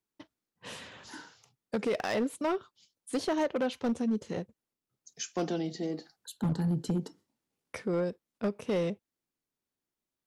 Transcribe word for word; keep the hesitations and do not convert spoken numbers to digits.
Okay, eins noch. Sicherheit oder Spontanität? Spontanität. Spontanität. Cool. Okay.